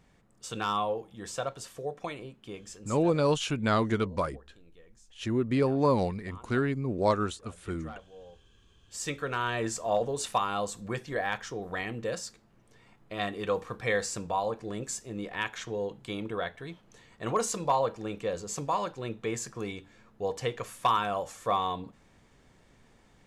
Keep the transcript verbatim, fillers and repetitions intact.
So now your setup is four point eight gigs. No one else should now get a bite. She would be alone in clearing the waters of food. Synchronize all those files with your actual RAM disk, and it'll prepare symbolic links in the actual game directory. And what a symbolic link is, a symbolic link basically will take a file from